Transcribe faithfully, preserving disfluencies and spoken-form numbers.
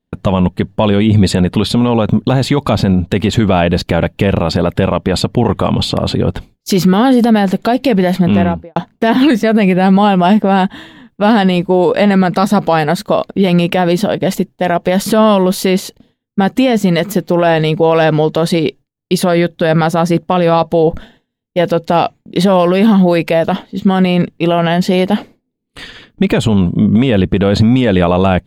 tavannutkin paljon ihmisiä, niin tulisi sellainen olo, että lähes jokaisen tekisi hyvää edes käydä kerran siellä terapiassa purkaamassa asioita. Siis mä oon sitä mieltä, että kaikkea pitäisi mennä mm. terapiaan. Tämä olisi jotenkin tämä maailma ehkä vähän, vähän niin kuin enemmän tasapainossa, kun jengi kävisi oikeasti terapiassa. Se on ollut siis, mä tiesin, että se tulee niin kuin olemaan mulla tosi iso juttu ja mä saan siitä paljon apua. Ja tota, se on ollut ihan huikeeta. Siis mä oon niin iloinen siitä. Mikä sun mielipide olisi mielialalääkkeistä